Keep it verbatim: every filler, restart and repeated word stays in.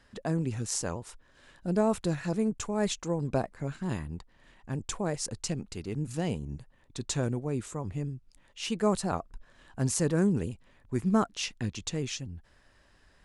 only herself, and after having twice drawn back her hand, and twice attempted in vain to turn away from him, she got up, and said only, with much agitation,